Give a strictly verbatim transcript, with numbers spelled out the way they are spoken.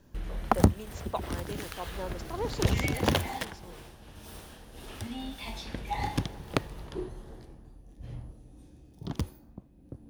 the minced pork, ah, then the tom yum. The tom yum so expensive.